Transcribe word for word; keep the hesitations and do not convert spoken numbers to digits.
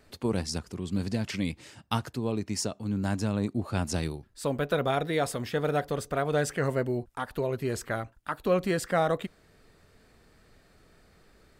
podpore, za ktorú sme vďační. Aktuality sa o ňu naďalej uchádzajú. Som Peter Bárdy a som šéfredaktor spravodajského webu Aktuality bodka es ká. Aktuality bodka es ká roky